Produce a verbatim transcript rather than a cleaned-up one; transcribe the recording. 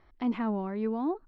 And how are you all?